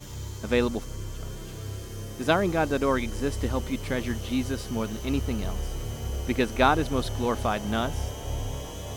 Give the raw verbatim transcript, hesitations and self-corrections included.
Available free of charge. Desiring God dot org exists to help you treasure Jesus more than anything else, because God is most glorified in us,